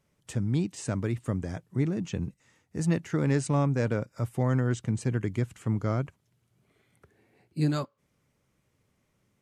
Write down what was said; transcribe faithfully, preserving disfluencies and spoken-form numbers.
to meet somebody from that religion. Isn't it true in Islam that a, a foreigner is considered a gift from God? You know,